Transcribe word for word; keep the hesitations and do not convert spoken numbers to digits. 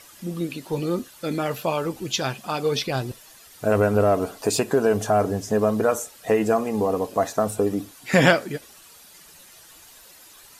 Bugünkü konuğum Ömer Faruk Uçar. Abi hoş geldin. Merhaba Ender abi. Teşekkür ederim çağırdığın için. Ben biraz heyecanlıyım bu arada. Bak baştan söyleyeyim.